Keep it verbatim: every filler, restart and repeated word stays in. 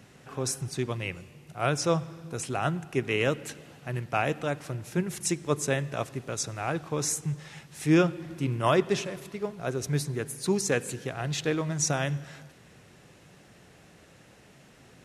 Kosten zu übernehmen. Also das Land gewährt einen Beitrag von fünfzig Prozent auf die Personalkosten für die Neubeschäftigung. Also es müssen jetzt zusätzliche Anstellungen sein,